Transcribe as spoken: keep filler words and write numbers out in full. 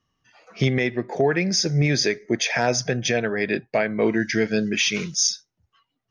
He made recordings of music which has been generated by motor-driven machines.